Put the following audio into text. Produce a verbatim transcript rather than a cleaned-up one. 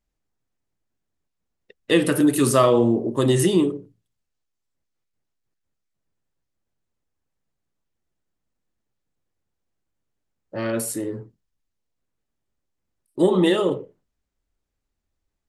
Ele tá tendo que usar o, o conezinho? Ah, sim. O meu.